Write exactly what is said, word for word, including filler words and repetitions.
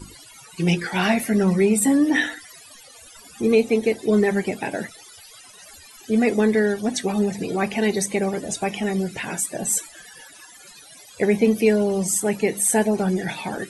You may cry for no reason. You may think it will never get better. You might wonder, what's wrong with me? Why can't I just get over this? Why can't I move past this? Everything feels like it's settled on your heart.